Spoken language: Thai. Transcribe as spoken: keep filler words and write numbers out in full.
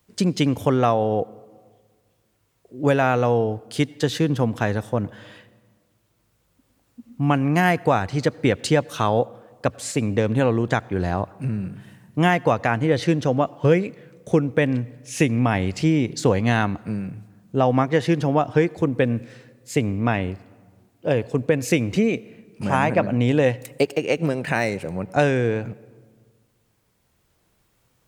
จริงๆคนเราเวลาเราคิดจะชื่นชมใครสักคนมันง่ายกว่าที่จะเปรียบเทียบเขากับสิ่งเดิมที่เรารู้จักอยู่แล้วง่ายกว่าการที่จะชื่นชมว่าเฮ้ยคุณเป็นสิ่งใหม่ที่สวยงามเรามักจะชื่นชมว่าเฮ้ยคุณเป็นสิ่งใหม่เอ้ยคุณเป็นสิ่งที่คล้ายกับอันนี้เลย เอ็กซ์ เอ็กซ์ เอ็กซ์ เมืองไทยสมมติเออ